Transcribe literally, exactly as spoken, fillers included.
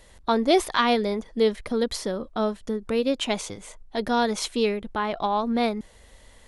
On this island lived Calypso of the braided tresses, a goddess feared by all men.